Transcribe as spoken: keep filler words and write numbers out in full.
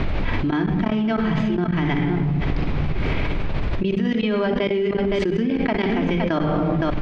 満開のハスの花、湖を渡る涼やかな風と